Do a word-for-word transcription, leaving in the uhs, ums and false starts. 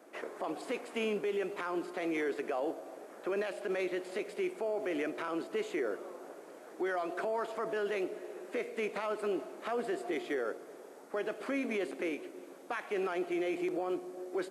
from sixteen billion pounds ten years ago to an estimated sixty-four billion pounds this year. We're on course for building fifty thousand houses this year, where the previous peak back in nineteen eighty-one